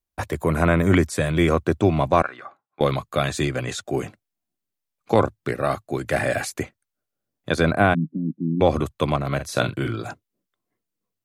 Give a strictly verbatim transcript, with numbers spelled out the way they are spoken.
Lähti, kun hänen ylitseen liihotti tumma varjo, voimakkain siiveniskuin. Korppi raakkui käheästi, ja sen ääni lohduttomana metsän yllä.